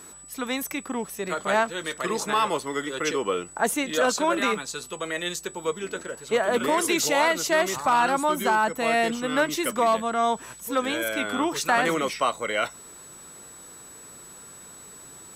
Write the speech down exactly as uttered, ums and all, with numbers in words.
Slovenski kruh si rekel, ja? Kruh imamo, smo ga glih predobili. A si, ja, se verjamem se, zato pa meni niste povabili takrat. Ja, Kondi, še, še šparamo zate, nič izgovorov, slovenski kruh, štajerski. Poznanje v Pahoria.